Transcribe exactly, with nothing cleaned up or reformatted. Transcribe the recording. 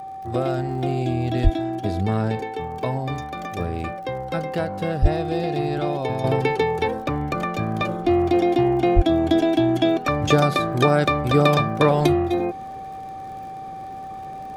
What I needed is my own way. I got to have it at all. Just wipe your wrong